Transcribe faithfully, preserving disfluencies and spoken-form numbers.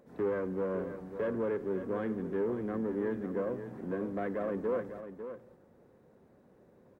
To have uh, said what it was going to do a number of years ago, and then by golly do it.